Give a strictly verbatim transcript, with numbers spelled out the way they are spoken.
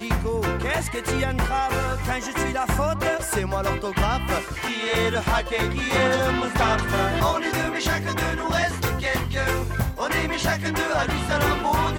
Qu'est-ce que tu as de grave quand je suis la faute? C'est moi l'orthographe. Qui est le hacker, qui est le Mustafa? On est deux mais chacun de nous reste quelqu'un. On est mais chacun de à lui seul un monde.